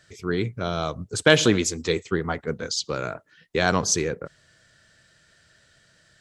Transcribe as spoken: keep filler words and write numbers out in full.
three, um, especially if he's in day three. My goodness. But uh, yeah, I don't see it.